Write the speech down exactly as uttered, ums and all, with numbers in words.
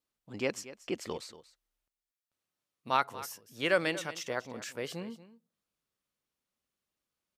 Und jetzt geht's los. Markus, jeder Mensch hat Stärken und Schwächen.